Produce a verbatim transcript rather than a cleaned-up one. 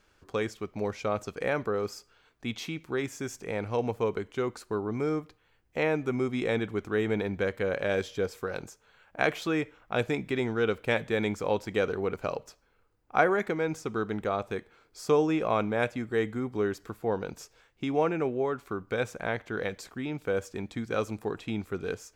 Replaced with more shots of Ambrose, the cheap racist and homophobic jokes were removed, and the movie ended with Raymond and Becca as just friends. Actually, I think getting rid of Kat Dennings altogether would have helped. I recommend Suburban Gothic solely on Matthew Gray Gubler's performance. He won an award for Best Actor at Screamfest in two thousand fourteen for this,